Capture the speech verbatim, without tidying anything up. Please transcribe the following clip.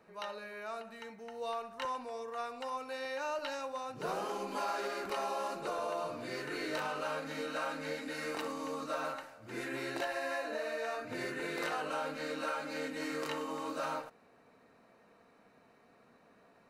Vale andi buan romo rangone alewan Domai gondo miri alangi langi ni uda Miri lele miri alangi langi ni uda